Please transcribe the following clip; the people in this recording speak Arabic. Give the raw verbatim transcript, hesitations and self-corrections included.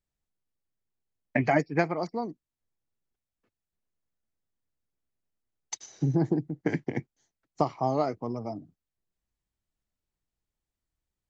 انت عايز تسافر اصلا؟ صح، على رايك والله فعلا.